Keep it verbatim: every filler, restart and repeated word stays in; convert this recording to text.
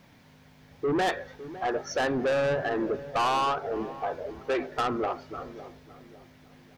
We met at a sender and the bar and had a great time last night.